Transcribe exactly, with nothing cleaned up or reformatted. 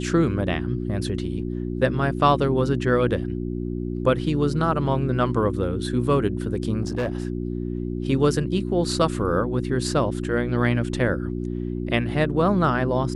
"True, madame," answered he, "that my father was a Girondin, but he was not among the number of those who voted for the king's death. He was an equal sufferer with yourself during the Reign of Terror, and had well nigh lost